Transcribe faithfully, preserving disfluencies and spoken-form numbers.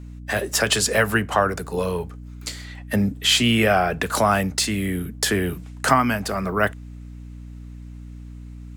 It touches every part of the globe. And she uh, declined to to comment on the record.